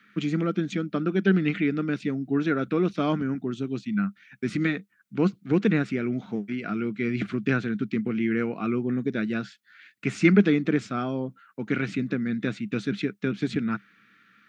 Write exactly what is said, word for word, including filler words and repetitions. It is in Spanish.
muchísimo la atención, tanto que terminé inscribiéndome hacia un curso y ahora todos los sábados me doy un curso de cocina. Decime, ¿vos, vos tenés así algún hobby, algo que disfrutes hacer en tu tiempo libre o algo con lo que te hayas, que siempre te haya interesado o que recientemente así te, obsesio- te obsesionaste?